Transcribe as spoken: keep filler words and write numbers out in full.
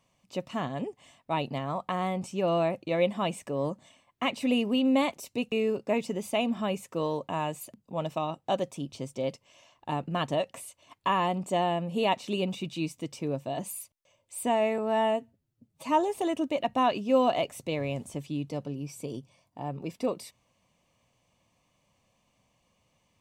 Japan right now, and you're you're in high school. Actually, we met because you go to the same high school as one of our other teachers did, uh, Maddox, and um, he actually introduced the two of us. So uh, tell us a little bit about your experience of U W C. Um, we've talked